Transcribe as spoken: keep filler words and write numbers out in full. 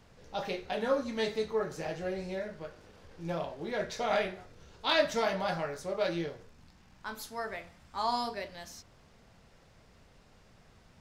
Okay, I know you may think we're exaggerating here, but no, we are trying. I'm trying my hardest. What about you? I'm swerving. Oh, goodness.